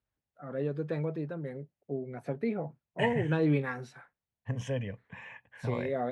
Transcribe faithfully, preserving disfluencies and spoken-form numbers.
Ahora yo te tengo a ti también un acertijo o una adivinanza. ¿En serio? A Sí, ver. a